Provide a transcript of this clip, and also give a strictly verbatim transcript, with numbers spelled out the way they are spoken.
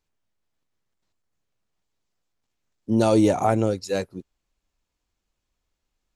No, yeah, I know exactly.